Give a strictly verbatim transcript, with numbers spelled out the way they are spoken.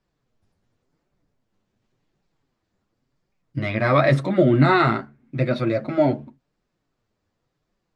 Negraba, es como una, de casualidad, como,